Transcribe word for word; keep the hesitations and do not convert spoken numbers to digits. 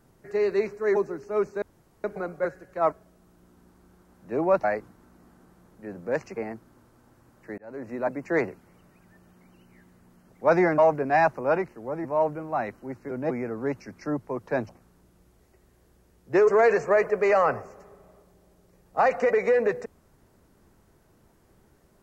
I tell you, these three rules are so simple and best to cover. Do what's right. Do the best you can. Treat others as you'd like to be treated. Whether you're involved in athletics or whether you're involved in life, we feel enable you to reach your true potential. Do what's right. It's right to be honest. I can't begin to